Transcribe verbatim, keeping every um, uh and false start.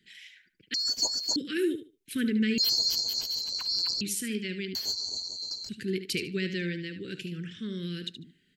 I find amazing you say they're in apocalyptic weather and they're working on hard